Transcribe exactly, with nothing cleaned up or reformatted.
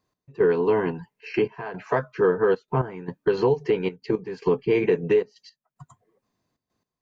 Later learned she had fractured her spine, resulting in two dislocated discs.